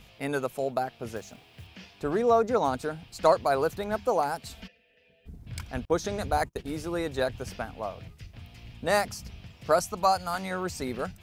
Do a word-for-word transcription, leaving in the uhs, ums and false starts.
into the full back position. To reload your launcher, start by lifting up the latch and pushing it back to easily eject the spent load. Next, press the button on your receiver